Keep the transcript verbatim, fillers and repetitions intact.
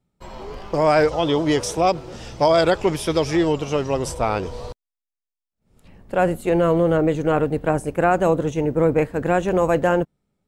Ovaj, on je uvijek slab, ovaj, reklo bi se da živimo u državi blagostanja. Tradicionalno na Međunarodni praznik rada određeni broj B iH građana ovaj dan